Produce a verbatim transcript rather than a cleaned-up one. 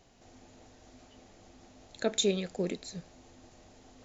копчение курицы